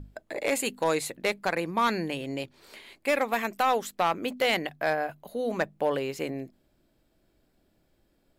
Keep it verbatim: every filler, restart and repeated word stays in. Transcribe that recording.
esikoisdekkariin Manniin, niin kerro vähän taustaa, miten ö, huumepoliisin